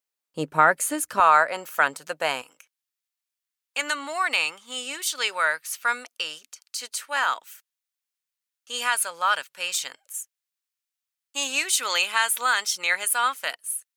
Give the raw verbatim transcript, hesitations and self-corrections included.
He parks his car in front of the bank. In the morning, he usually works from eight to twelve. He has a lot of patience. He usually has lunch near his office.